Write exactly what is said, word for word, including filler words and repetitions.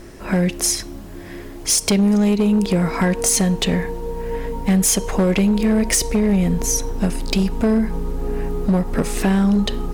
hertz, stimulating your heart center and supporting your experience of deeper, more profound